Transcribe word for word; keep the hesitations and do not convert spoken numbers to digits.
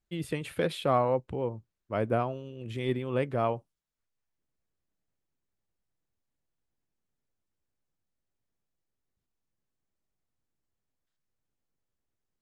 E se a gente fechar, ó, pô, vai dar um dinheirinho legal.